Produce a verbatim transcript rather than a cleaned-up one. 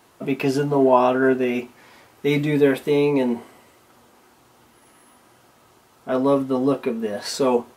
because in the water they they do their thing, and I love the look of this. So